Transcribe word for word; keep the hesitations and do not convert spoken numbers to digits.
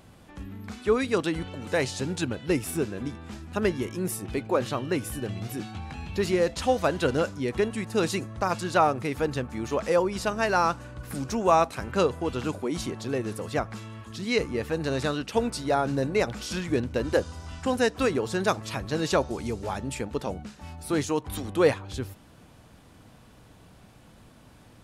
由于有着与古代神祇们类似的能力，他们也因此被冠上类似的名字。这些超凡者呢，也根据特性，大致上可以分成，比如说 L E 伤害啦、辅助啊、坦克或者是回血之类的走向。职业也分成了像是冲击啊、能量、支援等等，撞在队友身上产生的效果也完全不同。所以说组队啊是。